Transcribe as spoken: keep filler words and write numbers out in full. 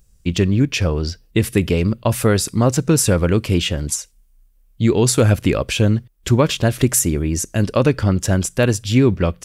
region you chose if the game offers multiple server locations. You also have the option to watch Netflix series and other content that is geo-blocked